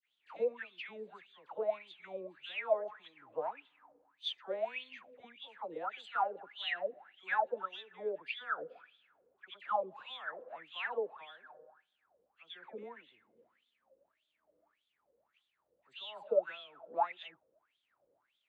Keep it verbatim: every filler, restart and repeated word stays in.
Toy Jews for Toy Jews, they are twins, right? Strange people from the other side of the planet who happen to live near the church to become part, a vital part, of their community. It's also, though, right, a